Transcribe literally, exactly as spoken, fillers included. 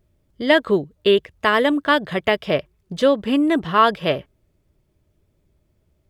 लघु एक तालम का घटक है जो भिन्न भाग है।